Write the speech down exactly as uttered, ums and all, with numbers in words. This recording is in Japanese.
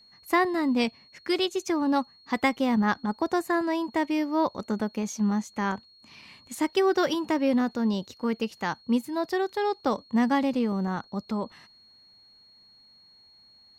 三男で副理事長の畠山誠さんのインタビューをお届けしました。で先ほどインタビューの後に聞こえてきた水のちょろちょろっと流れるような音、